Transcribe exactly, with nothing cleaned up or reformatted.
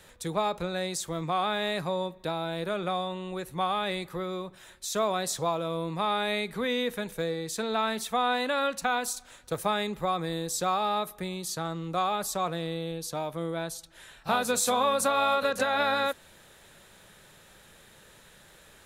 to a place where my hope died along with my crew. So I swallow my grief and face life's final test, to find promise of peace and the solace of rest, as the souls of the dead